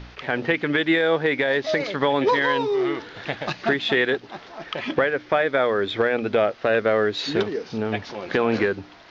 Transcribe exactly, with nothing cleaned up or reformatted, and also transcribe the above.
I'm taking video. Hey guys, thanks for volunteering. Appreciate it. Right at five hours, right on the dot, five hours. So, you know, excellent. Feeling good.